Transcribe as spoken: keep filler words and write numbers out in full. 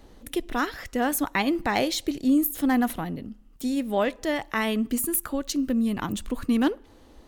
Mitgebracht, ja, so ein Beispiel ist von einer Freundin. Die wollte ein Business Coaching bei mir in Anspruch nehmen